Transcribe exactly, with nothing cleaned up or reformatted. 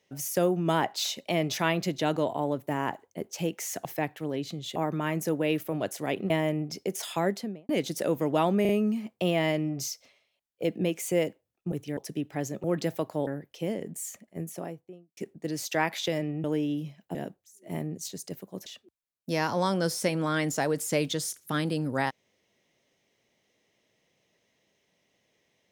so much, and trying to juggle all of that, it takes affect relationship, our minds away from what's right. And it's hard to manage. It's overwhelming, and it makes it with your to be present more difficult for kids. And so I think the distraction really, uh, and it's just difficult. Yeah, along those same lines, I would say just finding rest.